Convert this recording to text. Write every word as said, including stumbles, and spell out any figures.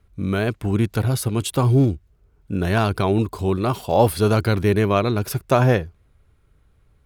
میں پوری طرح سمجھتا ہوں! نیا اکاؤنٹ کھولنا خوف زدہ کر دینے والا لگ سکتا ہے۔